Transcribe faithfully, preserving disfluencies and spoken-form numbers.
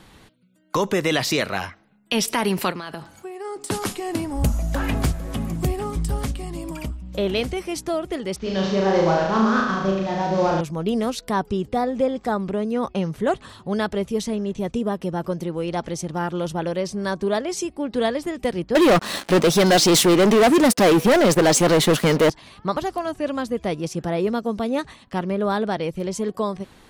Cope de la Sierra. Estar informado. El ente gestor del destino Sierra de Guadarrama ha declarado a Los Molinos capital del Cambroño en flor, una preciosa iniciativa que va a contribuir a preservar los valores naturales y culturales del territorio, protegiendo así su identidad y las tradiciones de la sierra y sus gentes. Vamos a conocer más detalles y para ello me acompaña Carmelo Álvarez, él es el concejal